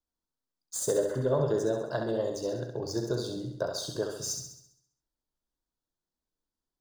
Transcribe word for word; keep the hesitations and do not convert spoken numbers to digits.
C'est la plus grande réserve amérindienne aux États-Unis par superficie.